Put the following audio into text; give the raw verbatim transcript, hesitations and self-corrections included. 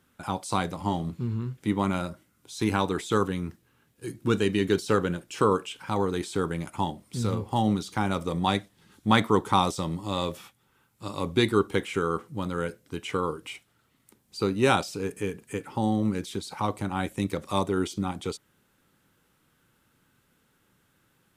outside the home. Mm-hmm. If you want to see how they're serving, would they be a good servant at church? How are they serving at home? Mm-hmm. So home is kind of the mic- microcosm of a, a bigger picture when they're at the church. So yes, it, it, at home, it's just how can I think of others, not just